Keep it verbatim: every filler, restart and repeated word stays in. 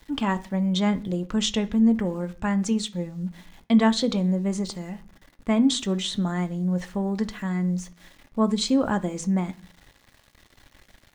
Catherine gently pushed open the door of Pansy's room and ushered in the visitor, then stood smiling with folded hands while the two others met.